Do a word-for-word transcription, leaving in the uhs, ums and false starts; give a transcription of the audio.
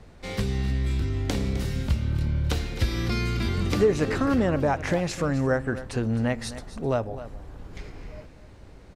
There's a comment about transferring records to the next level.